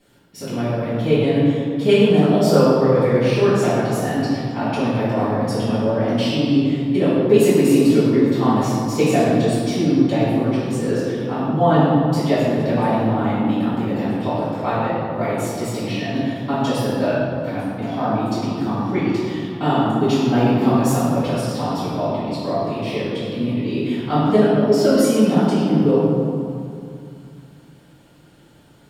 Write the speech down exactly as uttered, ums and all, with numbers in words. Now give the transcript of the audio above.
Sotomayor and Kagan. Kagan then also wrote a very short separate dissent, uh, joined by Garber and Sotomayor, and she, you know, basically seems to agree with Thomas, stakes out really just two divergences. Uh, one, suggesting that the dividing line may not be the kind of public-private rights distinction, um, just that the kind of you know, harm needs to be concrete, um, which might encompass some of what Justice Thomas would call duties broadly shared to the community. Um, but then also seeming not to even go